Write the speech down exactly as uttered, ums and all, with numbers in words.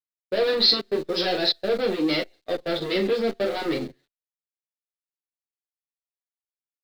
poden ser proposades pel gabinet o pels membres del Parlament.